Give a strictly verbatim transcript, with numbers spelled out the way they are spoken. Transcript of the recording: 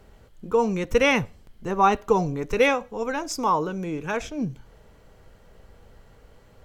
Gongetre. Det var et gongetre over den smale myrhersen.